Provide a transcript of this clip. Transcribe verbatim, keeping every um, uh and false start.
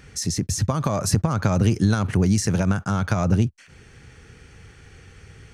C'est, c'est, c'est pas encore, c'est pas encadrer l'employé, c'est vraiment encadrer